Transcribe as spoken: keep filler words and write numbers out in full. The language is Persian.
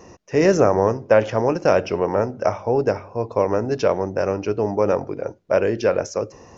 طی زمان در کمال تعجب من دهها و دهها کارمند جوان در آنجا دنبالم بودند برای جلساتی